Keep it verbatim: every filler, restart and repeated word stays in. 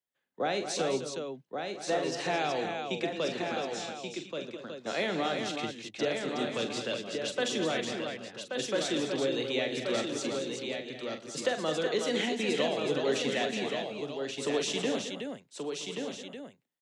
Right? right? So, so, right? That is how he could play the Prince. He could play the Prince. Now, Aaron Rodgers could definitely play the stepmother, especially right now. Especially with the way that he acted throughout the season. The stepmother isn't happy at all with where she's at. So what's she doing? So what's she doing?